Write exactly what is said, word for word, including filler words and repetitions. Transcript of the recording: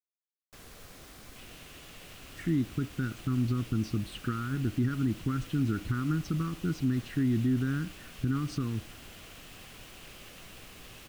Make sure you click that thumbs up and subscribe. If you have any questions or comments about this, make sure you do that. And also,